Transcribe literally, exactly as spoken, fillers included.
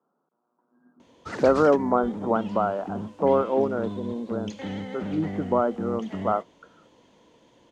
Several months went by as store owners in England refused to buy Jerome's clock.